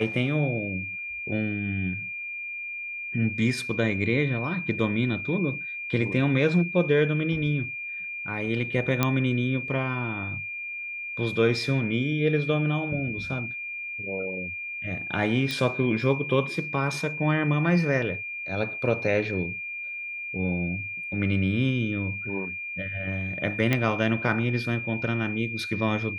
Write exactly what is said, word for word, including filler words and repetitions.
Aí tem um, um, um bispo da igreja lá, que domina tudo, que ele tem o mesmo poder do menininho. Aí ele quer pegar o menininho para os dois se unir e eles dominar o mundo, sabe? Hum, É, aí só que o jogo todo se passa com a irmã mais velha. Ela que protege o, o, o menininho. hum. É, é bem legal. Daí no caminho eles vão encontrando amigos que vão ajudar.